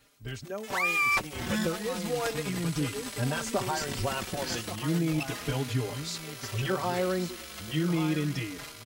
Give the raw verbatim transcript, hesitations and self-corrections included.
There's no I in team, but there is one in Indeed, and that's the hiring platform that you need to build yours. When you're hiring, you need Indeed.